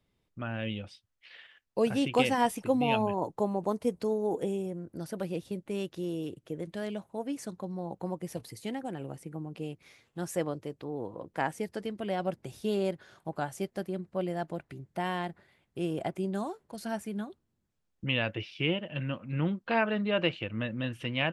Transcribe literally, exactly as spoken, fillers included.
Maravilloso. Oye, y Así cosas que, así dígame. como, como ponte tú, em, no sé, pues hay gente que, que dentro de los hobbies son como, como que se obsesiona con algo, así como que, no sé, ponte tú, cada cierto tiempo le da por tejer o cada cierto tiempo le da por pintar. Eh, ¿a ti no? ¿Cosas así no? Mira, tejer, no, nunca he aprendido a tejer. Me, me enseñaron